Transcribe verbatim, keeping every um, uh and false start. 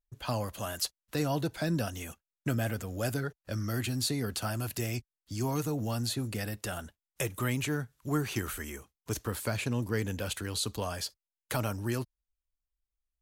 Power plants, they all depend on you. No matter the weather, emergency, or time of day, you're the ones who get it done. At Grainger, we're here for you with professional-grade industrial supplies. Count on real